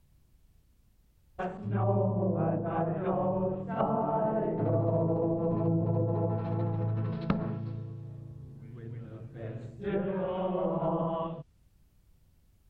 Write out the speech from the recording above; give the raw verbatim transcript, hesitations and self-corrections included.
With the festival